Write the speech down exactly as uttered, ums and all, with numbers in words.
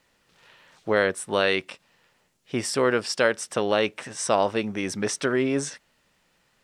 where it's like he sort of starts to like solving these mysteries.